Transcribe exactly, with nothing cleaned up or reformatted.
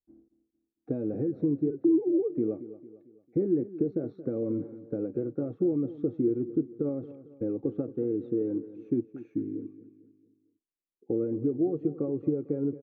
Täällä Helsinki tila. Helle kesästä on tällä kertaa Suomessa siirrytty taas melko sateiseen syksyyn. Olen jo vuosikausia käynyt